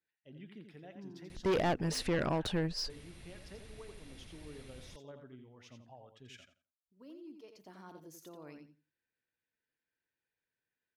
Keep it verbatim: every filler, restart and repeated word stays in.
And you can connect and take the atmosphere alters. That you can't take away from the story of a celebrity or some politician. When you get to the heart of the story,